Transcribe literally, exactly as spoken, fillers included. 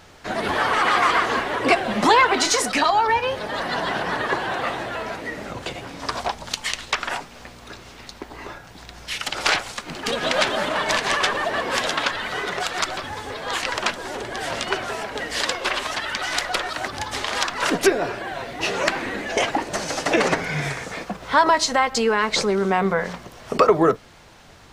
Blair, would you just go already? Okay. How much of that do you actually remember? About a word of